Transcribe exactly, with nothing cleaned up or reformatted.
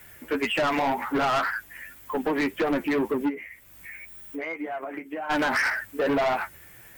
diciamo la composizione più così media, valiggiana della,